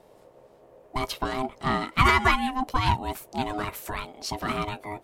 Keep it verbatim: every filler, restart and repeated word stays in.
That's fine. Uh, and I might even play it with, you know, my friends if I had a group